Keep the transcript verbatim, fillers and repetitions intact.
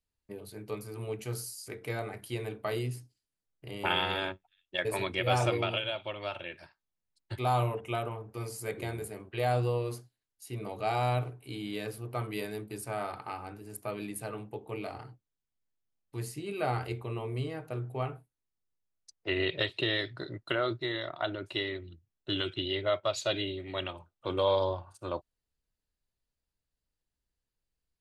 Unidos. Entonces muchos se quedan aquí en el país eh, Ah, ya como que pasan desempleados. barrera por barrera. Claro, claro. Entonces se quedan Mm. desempleados, sin hogar y eso también empieza a desestabilizar un poco la, pues sí, la economía tal cual. Eh, es que c- creo que a lo que lo que llega a pasar y bueno, tú lo, lo